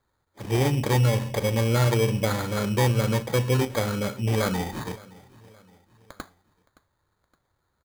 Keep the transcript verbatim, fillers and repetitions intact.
rientra inoltre nell'area urbana della metropolitana milanese.